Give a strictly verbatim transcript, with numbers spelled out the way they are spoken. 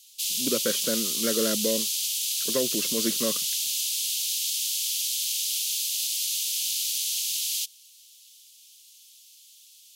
Budapesten legalább az autós moziknak